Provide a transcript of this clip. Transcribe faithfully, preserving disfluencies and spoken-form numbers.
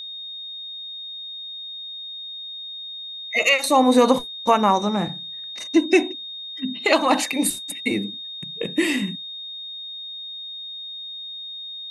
É, é só o Museu do Ronaldo, não é? É o mais conhecido.